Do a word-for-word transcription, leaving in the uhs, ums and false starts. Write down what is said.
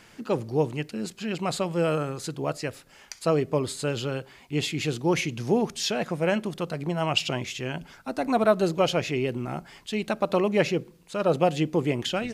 Tylko w Głownie to jest przecież masowa sytuacja w całej Polsce, że jeśli się zgłosi dwóch, trzech oferentów, to ta gmina ma szczęście, a tak naprawdę zgłasza się jedna, czyli ta patologia się coraz bardziej powiększa.